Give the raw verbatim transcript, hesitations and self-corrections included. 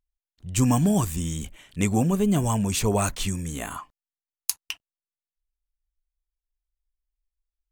Jumamothi niguo muthenya wa mwisho wa kiumia.